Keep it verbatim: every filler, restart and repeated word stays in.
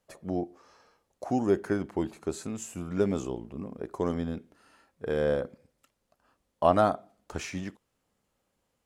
bu kur ve kredi politikasının sürdürülemez olduğunu, ekonominin e, ana taşıyıcı